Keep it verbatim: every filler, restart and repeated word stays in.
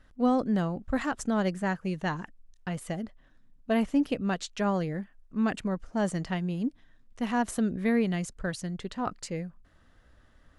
"Well, no, perhaps not exactly that," I said, "but I think it much jollier, much more pleasant, I mean, to have some very nice person to talk to."